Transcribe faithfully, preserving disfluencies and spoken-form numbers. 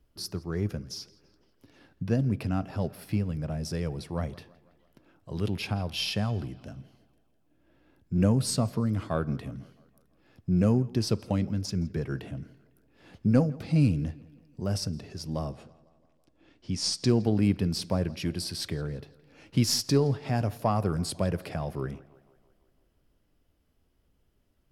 the ravens. Then we cannot help feeling that Isaiah was right. A little child shall lead them. No suffering hardened him. No disappointments embittered him. No pain lessened his love. He still believed in spite of Judas Iscariot. He still had a father in spite of Calvary.